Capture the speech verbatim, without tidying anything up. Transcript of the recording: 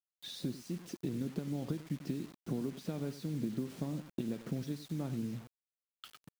Ce site est notamment réputé pour l'observation des dauphins et la plongée sous-marine.